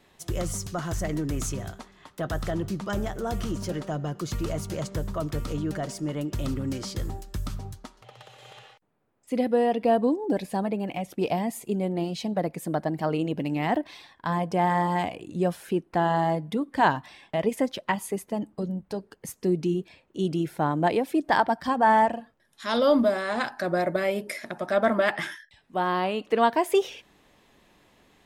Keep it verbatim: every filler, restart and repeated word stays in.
S B S Bahasa Indonesia. Dapatkan lebih banyak lagi cerita bagus di sbs.com.au garis miring Indonesian. Sudah bergabung bersama dengan S B S Indonesian pada kesempatan kali ini pendengar. Ada Yovita Duka, Research Assistant untuk studi I D I F A. Mbak Yovita, apa kabar? Halo Mbak, kabar baik. Apa kabar Mbak? Baik, terima kasih